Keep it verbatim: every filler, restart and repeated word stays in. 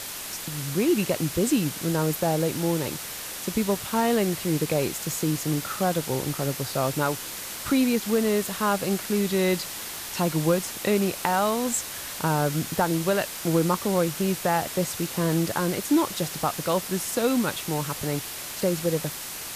It's really getting busy when I was there late morning. So people piling through the gates to see some incredible, incredible stars. Now, previous winners have included Tiger Woods, Ernie Els, um, Danny Willett, Rory McIlroy. He's there this weekend. And it's not just about the golf. There's so much more happening. Today's a bit of a